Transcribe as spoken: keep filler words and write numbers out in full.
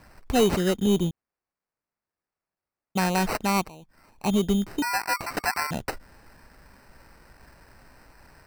pleasure at meeting my last novel, and had been it.